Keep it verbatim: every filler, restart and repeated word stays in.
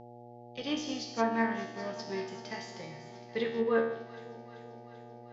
It is used primarily for automotive testing, but it will work